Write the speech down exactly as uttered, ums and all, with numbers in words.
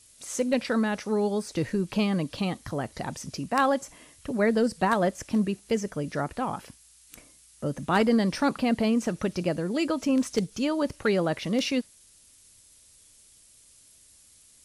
signature match rules to who can and can't collect absentee ballots, to where those ballots can be physically dropped off. Both the Biden and Trump campaigns have put together legal teams to deal with pre-election issues.